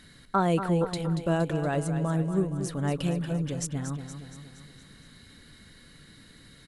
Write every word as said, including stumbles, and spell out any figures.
I caught him burglarizing my rooms when I came home just now.